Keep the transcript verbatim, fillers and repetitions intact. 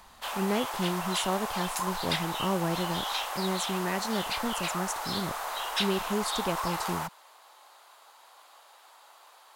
When night came, he saw the castle before him all lighted up, and as he imagined that the princess must be in it, he made haste to get there too.